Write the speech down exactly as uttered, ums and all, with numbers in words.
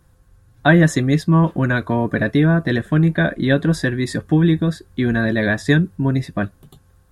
Hay asimismo una cooperativa telefónica y otros servicios públicos y una delegación municipal.